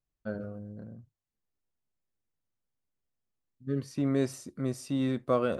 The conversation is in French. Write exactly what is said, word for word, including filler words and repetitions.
Euh, Même si Messi, Messi, par,